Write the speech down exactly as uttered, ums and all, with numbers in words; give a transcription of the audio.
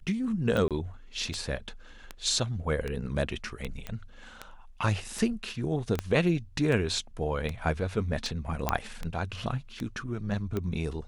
"Do you know," she said, "somewhere in the Mediterranean, I think you're the very dearest boy I've ever met in my life, and I'd like you to remember me